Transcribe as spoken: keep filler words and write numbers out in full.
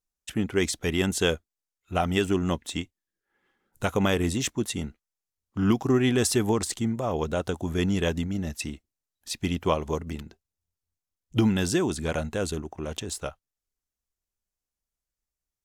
printr-o experiență la miezul nopții, dacă mai reziști puțin, lucrurile se vor schimba odată cu venirea dimineții, spiritual vorbind. Dumnezeu îți garantează lucrul acesta.